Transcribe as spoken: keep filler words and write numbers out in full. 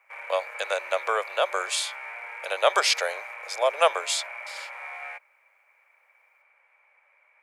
well, in the number of numbers, in a number string, there's a lot of numbers.